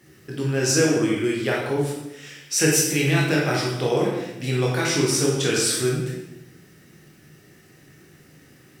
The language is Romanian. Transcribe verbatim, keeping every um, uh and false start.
Dumnezeului lui Iacov să-ți trimeată ajutor din locașul său cel sfânt